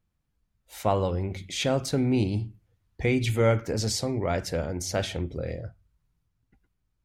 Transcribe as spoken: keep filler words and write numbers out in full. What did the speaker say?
Following "Shelter Me", Page worked as a songwriter and session player.